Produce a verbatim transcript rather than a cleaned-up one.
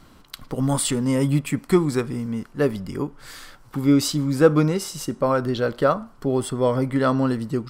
pour mentionner à YouTube que vous avez aimé la vidéo. Vous pouvez aussi vous abonner si ce n'est pas déjà le cas, pour recevoir régulièrement les vidéos que